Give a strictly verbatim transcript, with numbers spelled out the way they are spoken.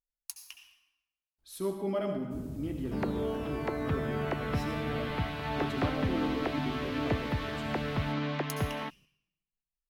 Soko marambulu nie diel